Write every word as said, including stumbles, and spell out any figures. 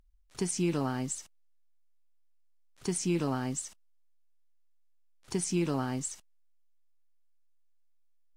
disutilize, disutilize, disutilize.